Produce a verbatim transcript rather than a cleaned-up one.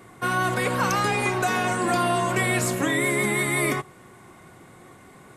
Behind the road is free.